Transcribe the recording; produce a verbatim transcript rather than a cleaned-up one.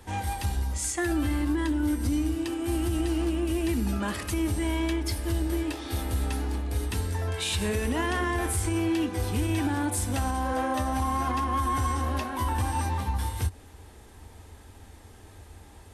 Sunday Melodie macht die Welt für mich schöner als sie jemals war.